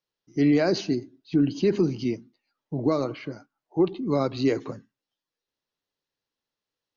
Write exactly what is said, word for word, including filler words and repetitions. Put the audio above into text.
Елиаси Зулкифлгьы угәаларшәа, урҭ иуаа бзиақәан.